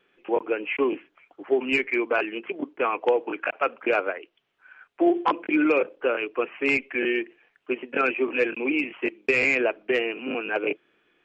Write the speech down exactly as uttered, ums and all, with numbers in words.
pour grande chose. Il faut mieux que vous baillez un petit bout de temps encore pour être capable de travailler. Pour un pilote, je pense que le président Jovenel Moïse, c'est bien la bien monde avec